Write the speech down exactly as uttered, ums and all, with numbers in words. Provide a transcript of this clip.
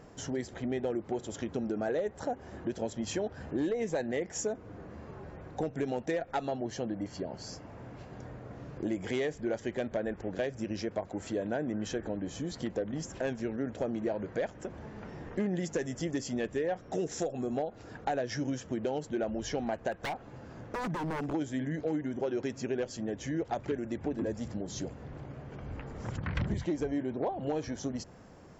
sont exprimés dans le post-scriptum de ma lettre de transmission, les annexes complémentaires à ma motion de défiance. Les griefs de l'African Panel Progress dirigé par Kofi Annan et Michel Candesus qui établissent un virgule trois milliard de pertes. Une liste additive des signataires conformément à la jurisprudence de la motion Matata, où de nombreux élus ont eu le droit de retirer leur signature après le dépôt de la dite motion. Puisqu'ils avaient eu le droit, moi je sollicite